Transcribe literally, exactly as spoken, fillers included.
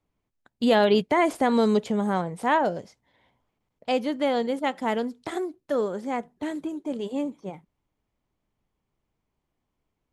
Y ahorita estamos mucho más avanzados. ¿Ellos de dónde sacaron tanto? O sea, tanta inteligencia.